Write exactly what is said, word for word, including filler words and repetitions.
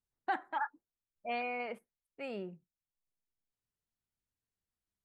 Eh, sí,